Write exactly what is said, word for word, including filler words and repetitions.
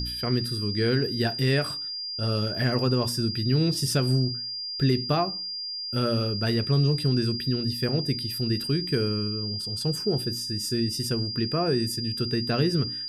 fermez tous vos gueules, il y a R, euh, elle a le droit d'avoir ses opinions, si ça vous plaît pas, euh, bah il y a plein de gens qui ont des opinions différentes et qui font des trucs, euh, on, on s'en fout en fait, c'est, c'est, si ça vous plaît pas, et c'est du totalitarisme,